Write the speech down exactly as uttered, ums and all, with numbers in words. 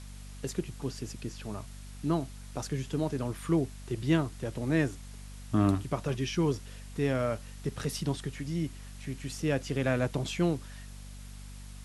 Est-ce que tu te poses ces, ces questions-là? Non, parce que justement, tu es dans le flow, tu es bien, tu es à ton aise, mmh. tu partages des choses, tu es euh, précis dans ce que tu dis, tu, tu sais attirer l'attention.